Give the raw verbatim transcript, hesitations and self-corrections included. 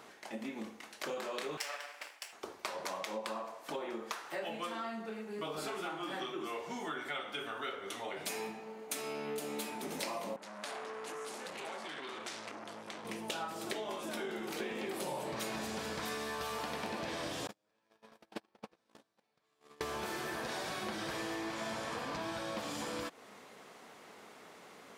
and we would do do do for you every oh, but, time, baby. But some of the, the, the, the Hoover is kind of different rhythm. It's more like. One, two, three, four.